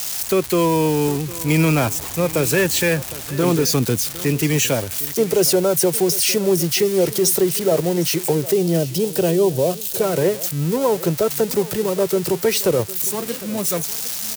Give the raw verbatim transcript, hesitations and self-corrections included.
Totul minunat. Nota zece. De unde sunteți? Din Timișoara. Impresionați au fost și muzicienii Orchestrei Filarmonicii Oltenia din Craiova, care nu au cântat pentru prima dată într-o peșteră. Foarte frumos.